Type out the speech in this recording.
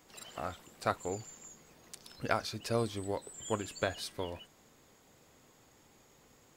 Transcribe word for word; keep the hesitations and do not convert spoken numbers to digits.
uh, tackle, it actually tells you what, what it's best for.